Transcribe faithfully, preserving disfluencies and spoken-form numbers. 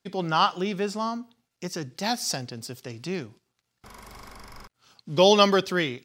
people not leave Islam? It's a death sentence if they do. Goal number three,